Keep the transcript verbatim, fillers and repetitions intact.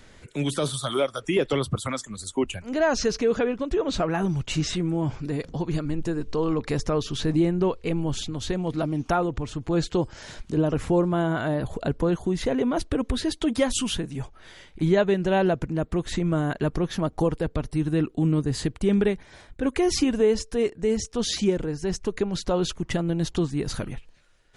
Un gustazo saludarte a ti y a todas las personas que nos escuchan. Gracias, querido Javier. Contigo hemos hablado muchísimo de, obviamente, de todo lo que ha estado sucediendo. Hemos, nos hemos lamentado, por supuesto, de la reforma eh, al Poder Judicial y demás, pero pues esto ya sucedió y ya vendrá la, la próxima, la próxima corte a partir del primero de septiembre. Pero qué decir de este, de estos cierres, de esto que hemos estado escuchando en estos días, Javier.